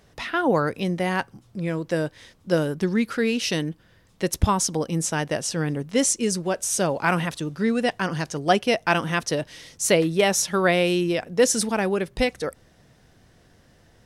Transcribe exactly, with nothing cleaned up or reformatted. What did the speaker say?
power in that, you know, the the the recreation that's possible inside that surrender. This is what's so. I don't have to agree with it. I don't have to like it. I don't have to say, yes, hooray, this is what I would have picked. Or